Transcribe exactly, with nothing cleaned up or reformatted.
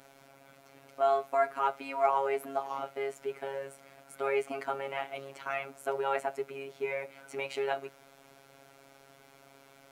Well, for copy, we're always in the office because stories can come in at any time, so we always have to be here to make sure that we